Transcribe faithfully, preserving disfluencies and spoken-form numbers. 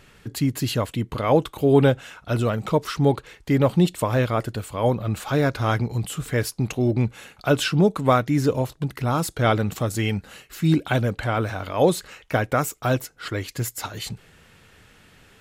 bezieht sich auf die Brautkrone, also ein Kopfschmuck, den noch nicht verheiratete Frauen an Feiertagen und zu Festen trugen. Als Schmuck war diese oft mit Glasperlen versehen. Fiel eine Perle heraus, galt das als schlechtes Zeichen.